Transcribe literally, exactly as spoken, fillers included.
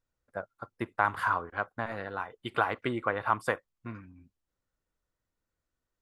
แต่ก็ติดตามข่าวอยู่ครับน่าจะหลายอีกหลายปีกว่าจะทำเสร็จอืม